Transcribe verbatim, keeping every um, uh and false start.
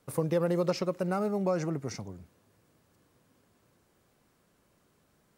ফোনটি আমরা নিব। দর্শক আপনার নাম এবং বয়স বলে প্রশ্ন করুন।